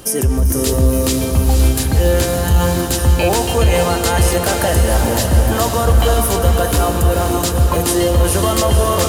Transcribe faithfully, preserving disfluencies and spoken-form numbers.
Sirmuto okureba nashika kare no gorukwe vuga gatambura etse ujuba no